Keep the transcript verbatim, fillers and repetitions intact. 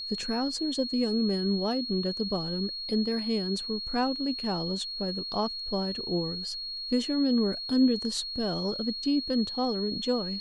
The trousers of the young men widened at the bottom, and their hands were proudly calloused by the oft-plied oars. Fishermen were under the spell of a deep and tolerant joy.